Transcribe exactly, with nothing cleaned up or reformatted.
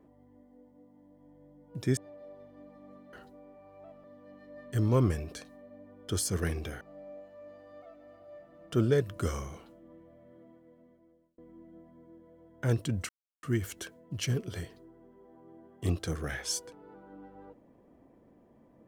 This is a moment to surrender, to let go, and to drift gently into rest.